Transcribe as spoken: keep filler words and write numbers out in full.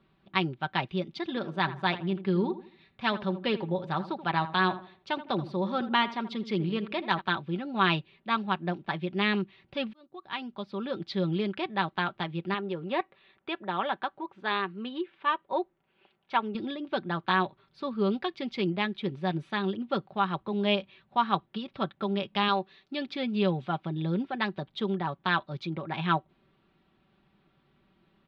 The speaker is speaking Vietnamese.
ảnh và cải thiện chất lượng giảng dạy nghiên cứu. Theo thống kê của Bộ Giáo dục và Đào tạo, trong tổng số hơn ba trăm chương trình liên kết đào tạo với nước ngoài đang hoạt động tại Việt Nam, thì Vương quốc Anh có số lượng trường liên kết đào tạo tại Việt Nam nhiều nhất, tiếp đó là các quốc gia Mỹ, Pháp, Úc. Trong những lĩnh vực đào tạo, xu hướng các chương trình đang chuyển dần sang lĩnh vực khoa học công nghệ, khoa học kỹ thuật công nghệ cao, nhưng chưa nhiều và phần lớn vẫn đang tập trung đào tạo ở trình độ đại học.